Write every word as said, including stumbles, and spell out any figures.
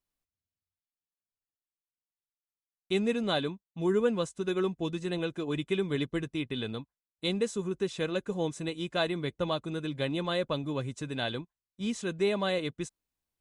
എന്നിരുന്നാലും മുഴുവൻ വസ്തുതകളും പൊതുജനങ്ങൾക്ക് ഒരിക്കലും വെളിപ്പെടുത്തിയിട്ടില്ലെന്നും എന്റെ സുഹൃത്ത് ഷെർലക്ക് ഹോംസിന് ഈ കാര്യം വ്യക്തമാക്കുന്നതിൽ ഗണ്യമായ പങ്കു വഹിച്ചതിനാലും ഈ ശ്രദ്ധേയമായ എപ്പിസോഡ്